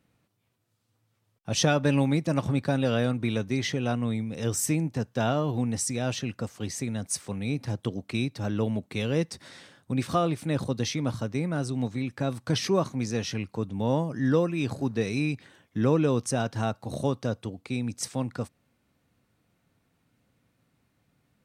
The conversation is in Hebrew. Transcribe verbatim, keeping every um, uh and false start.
השעה הבינלאומית, אנחנו מכאן לרעיון בלעדי שלנו עם ארסין טטר, הוא נשיאה של קפריסין הצפונית, הטורקית, הלא מוכרת. הוא נבחר לפני חודשים אחדים, אז הוא מוביל קו קשוח מזה של קודמו, לא לאיחוד האי, לא להוצאת הכוחות הטורקים מצפון קפריסין.